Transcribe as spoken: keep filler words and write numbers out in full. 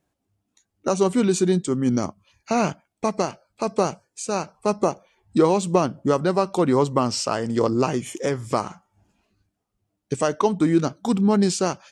There's some of you listening to me now. Ah, Papa, Papa, Sir, Papa. Your husband, you have never called your husband sir in your life ever. If I come to you now, good morning, sir.